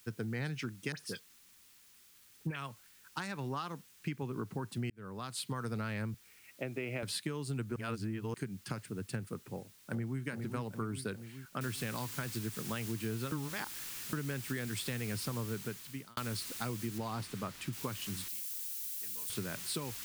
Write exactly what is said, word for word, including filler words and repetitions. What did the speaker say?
that the manager gets it. Now, I have a lot of people that report to me that are a lot smarter than I am, and they have skills and abilities that you couldn't touch with a ten-foot pole. I mean, we've got I mean, developers I mean, we, that I mean, understand all kinds of different languages and a rudimentary understanding of some of it, but to be honest, I would be lost about two questions deep in most of that. So